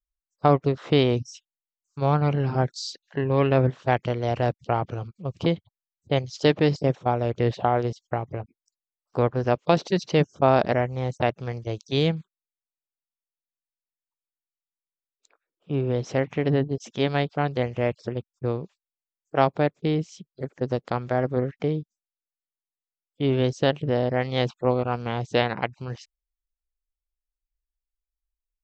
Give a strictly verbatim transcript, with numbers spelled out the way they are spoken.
How to fix Monolith's low-level fatal error problem. Okay, then step by step follow to solve this problem. Go to the first step for running assignment the game. You will select this game icon, then right click to properties, click to the compatibility. You will set the run as program as an administrator.